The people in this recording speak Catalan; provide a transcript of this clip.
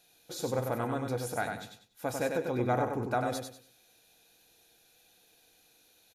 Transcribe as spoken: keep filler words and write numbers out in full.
sobre fenòmens estranys, faceta que li va reportar més